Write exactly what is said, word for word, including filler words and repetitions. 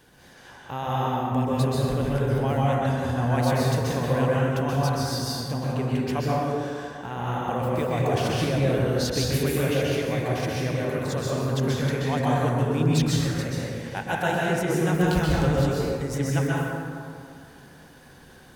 Um, but also it's a political environment. Uh, I sort of tiptoe around at times because I don't want to get into trouble. Uh, but I feel like I should be able to speak freely. I should feel like I should be able to criticise the women's cricket team like I would the women's cricket team. Are they, is there enough accountability? Is there enough